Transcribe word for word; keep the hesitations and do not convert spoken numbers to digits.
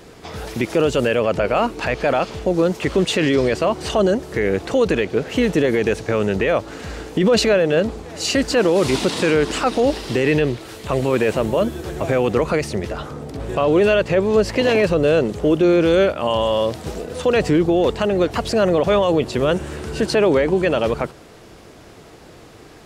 미끄러져 내려가다가 발가락 혹은 뒤꿈치를 이용해서 서는 그 토어 드래그, 힐 드래그에 대해서 배웠는데요. 이번 시간에는 실제로 리프트를 타고 내리는 방법에 대해서 한번 배워보도록 하겠습니다. 아, 우리나라 대부분 스키장에서는 보드를 어, 손에 들고 타는 걸 탑승하는 걸 허용하고 있지만 실제로 외국에 나가면 각